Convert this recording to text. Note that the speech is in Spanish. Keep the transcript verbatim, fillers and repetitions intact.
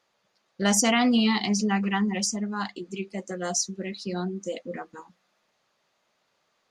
La serranía es la gran reserva hídrica de la subregión de Urabá.